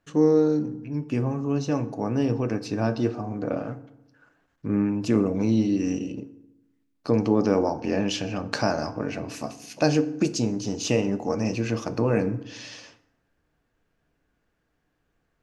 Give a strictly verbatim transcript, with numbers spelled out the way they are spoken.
说你比方说像国内或者其他地方的，嗯，就容易更多的往别人身上看啊，或者什么发，但是不仅仅限于国内，就是很多人